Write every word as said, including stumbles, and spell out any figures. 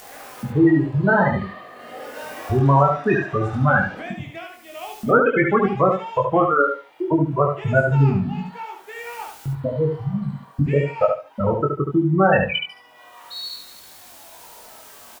Вы знаете. Вы молодцы, что знаете. Но это приходит вас, похоже, приходит вас на мнение. А вот то, что ты знаешь.